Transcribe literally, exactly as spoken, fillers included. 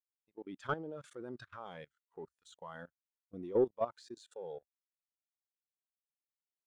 "It will be time enough for them to hive," quoth the squire, "when the old box is full."